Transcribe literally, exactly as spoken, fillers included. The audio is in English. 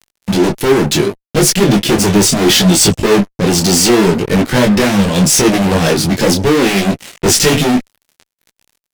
to look forward to. Let's give the kids of this nation the support that is deserved and crack down on saving lives, because bullying is taking